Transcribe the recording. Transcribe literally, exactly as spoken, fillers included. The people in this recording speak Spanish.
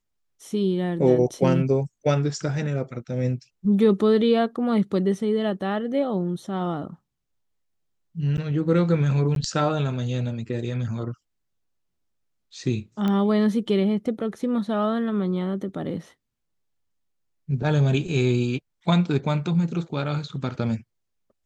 Sí, la verdad, ¿O sí. cuándo, cuándo estás en el apartamento? Yo podría como después de seis de la tarde o un sábado. No, yo creo que mejor un sábado en la mañana me quedaría mejor. Sí. Ah, bueno, si quieres este próximo sábado en la mañana, ¿te parece? Dale, Mari. Eh, ¿cuánto, de cuántos metros cuadrados es tu apartamento?